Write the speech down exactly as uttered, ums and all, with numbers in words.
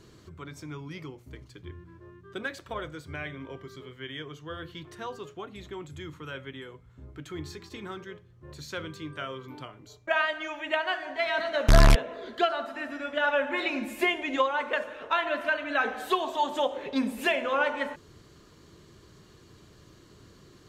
but it's an illegal thing to do. The next part of this magnum opus of a video is where he tells us what he's going to do for that video between sixteen hundred to seventeen thousand times. Brand new video, another day, another banger. Because on today's video we have a really insane video, alright guys? I know it's gonna be like so so so insane, alright guys?